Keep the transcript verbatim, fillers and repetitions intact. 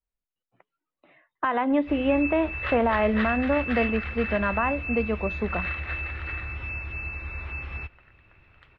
Al año siguiente cela el mando del distrito naval de Yokosuka.